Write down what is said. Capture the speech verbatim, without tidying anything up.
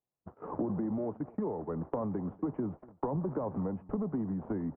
would be more secure when funding switches from the government to the B B C.